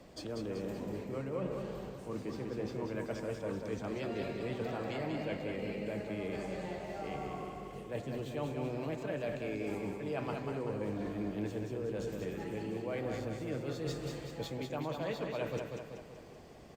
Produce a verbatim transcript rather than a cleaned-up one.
De, de Floro, porque siempre decimos que la casa esta de ustedes también, de, de ellos también, la que, la, que eh, la institución nuestra es la que emplea más manos en, en el sentido de las, de, del Uruguay en ese sentido. Entonces, los invitamos a eso para fuera.